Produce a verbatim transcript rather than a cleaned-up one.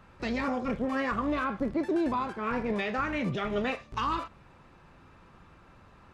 तैयार होकर क्यों आए? हमने आपसे कितनी बार कहा है कि मैदान जंग में आप